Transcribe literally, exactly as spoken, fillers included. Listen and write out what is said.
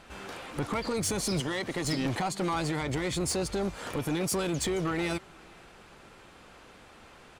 The Quick-Link system is great because you can customize your hydration system with an insulated tube or any other